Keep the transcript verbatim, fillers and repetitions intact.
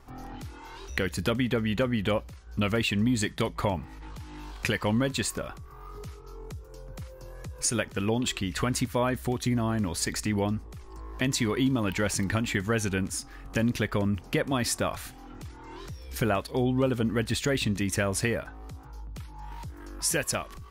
Go to w w w dot novation music dot com. Click on Register. Select the launch key twenty-five, forty-nine or sixty-one. Enter your email address and country of residence, then click on Get My Stuff. Fill out all relevant registration details here. Setup.